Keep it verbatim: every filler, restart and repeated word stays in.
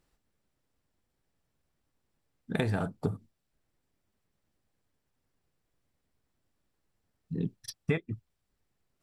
Esatto. Eh, Sì.